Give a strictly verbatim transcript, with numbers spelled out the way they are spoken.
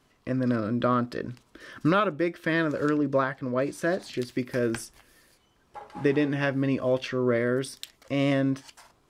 and then an Undaunted. I'm not a big fan of the early black and white sets just because they didn't have many ultra rares, and